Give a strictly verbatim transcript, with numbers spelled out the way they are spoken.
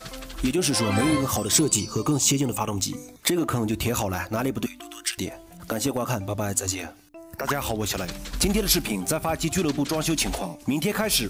也就是说，没有一个好的设计和更先进的发动机，这个坑就填好了，哪里不对多多指点。感谢观看，拜拜，再见。大家好，我小雷。今天的视频在发起俱乐部装修情况，明天开始